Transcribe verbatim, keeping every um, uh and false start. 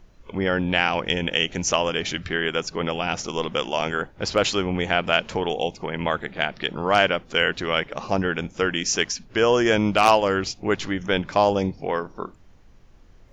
we are now in a consolidation period that's going to last a little bit longer, especially when we have that total altcoin market cap getting right up there to like one hundred thirty-six billion dollars, which we've been calling for for